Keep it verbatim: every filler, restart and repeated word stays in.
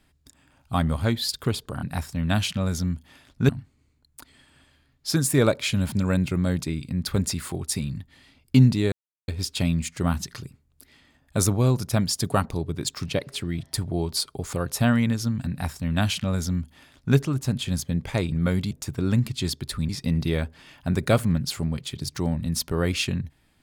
I'm your host, Chris Brown, Ethno-Nationalism. Since the election of Narendra Modi in twenty fourteen, India has changed dramatically. As the world attempts to grapple with its trajectory towards authoritarianism and ethno-nationalism, little attention has been paid Modi to the linkages between India and the governments from which it has drawn inspiration,